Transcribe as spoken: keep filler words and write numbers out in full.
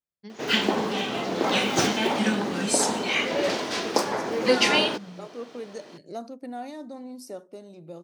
음. 열차가 들어오고 있습니다. The train. L'entrepreneuriat donne une certaine liberté.